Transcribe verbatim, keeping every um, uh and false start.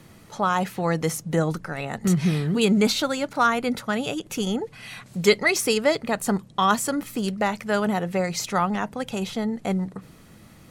apply for this build grant. Mm-hmm. We initially applied in twenty eighteen, didn't receive it, got some awesome feedback though, and had a very strong application, and